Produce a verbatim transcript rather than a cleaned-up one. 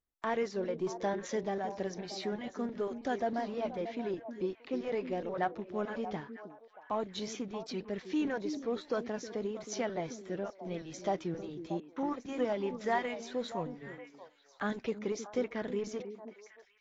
Ha reso le distanze dalla trasmissione condotta da Maria De Filippi, che gli regalò la popolarità. Oggi si dice perfino disposto a trasferirsi all'estero, negli Stati Uniti, pur di realizzare il suo sogno. Anche Crister Carrisi.